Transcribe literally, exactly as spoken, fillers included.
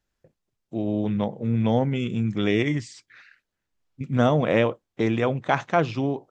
O, no- um nome em inglês. Não, é, ele é um carcaju.